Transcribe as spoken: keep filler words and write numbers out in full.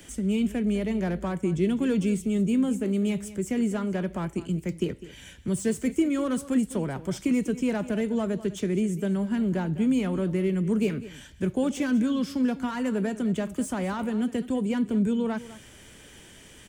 një infermiere nga reparti i ginekologjisë, një ndihmës dhe një mjek specializant nga reparti infektiv. Mos respektimi i orës policore apo shkelje të tjera të rregullave të qeverisë dënohen nga dy mijë euro deri në burgim, ndërkohë që janë mbyllur shumë lokale dhe vetëm gjatë kësaj jave në Tetov janë të mbyllura